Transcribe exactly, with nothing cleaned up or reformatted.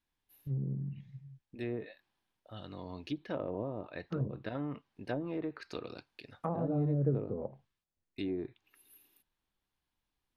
うん。で、あの、ギターは、えっはい。と、ダン、ダンエレクトロだっけな。ダああ、ダンエレンエレクトロっクトロ。ていう